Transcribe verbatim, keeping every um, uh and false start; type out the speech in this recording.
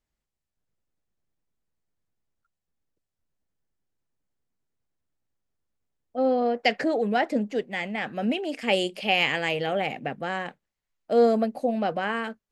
เออแต่คืออุ่นว่าถึงจุดนั้นน่ะมันไม่มีใครแคร์อะไรแล้วแหละแบบว่าเออมันคงแบบว่า